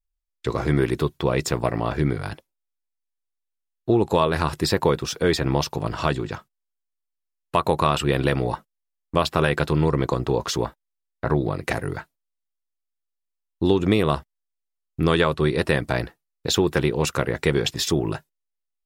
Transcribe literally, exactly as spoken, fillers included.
joka hymyili tuttua itsevarmaa hymyään. Ulkoa lehahti sekoitus öisen Moskovan hajuja. Pakokaasujen lemua, vastaleikatun nurmikon tuoksua ja ruuan käryä. Ludmila nojautui eteenpäin ja suuteli Oskaria kevyesti suulle.